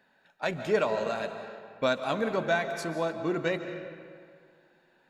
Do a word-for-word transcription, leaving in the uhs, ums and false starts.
I get all that, but I'm gonna go back to what Buddha Baker